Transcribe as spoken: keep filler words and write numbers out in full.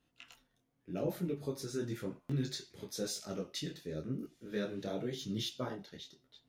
Laufende Prozesse, die vom Init-Prozess adoptiert werden, werden dadurch nicht beeinträchtigt.